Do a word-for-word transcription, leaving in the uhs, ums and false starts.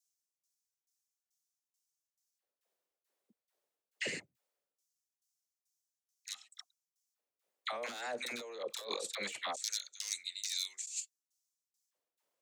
اه معاها اتنين دوري ابطال اصلا، مش مع فرق دوري انجليزي دول.